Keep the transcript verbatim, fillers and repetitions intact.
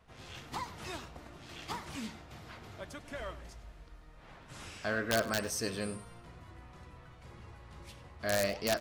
I took care of it. I regret my decision. Alright, yeah,